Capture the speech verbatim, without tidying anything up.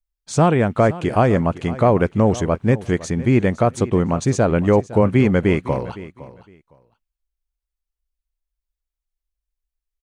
Sarjan kaikki aiemmatkin kaudet nousivat Netflixin viiden katsotuimman sisällön joukkoon viime viikolla.